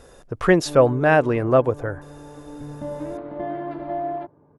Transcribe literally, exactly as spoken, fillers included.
The prince fell madly in love with her.